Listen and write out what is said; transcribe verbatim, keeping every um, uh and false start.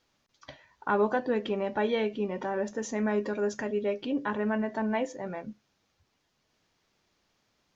Abokatuekin, epaileekin eta beste zenbait ordezkarirekin harremanetan naiz hemen.